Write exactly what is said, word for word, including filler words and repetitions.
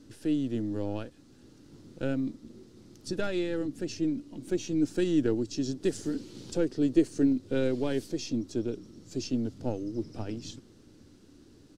feed him right. Um, today here I'm fishing, I'm fishing the feeder, which is a different, totally different uh, way of fishing to the fishing the pole with pace.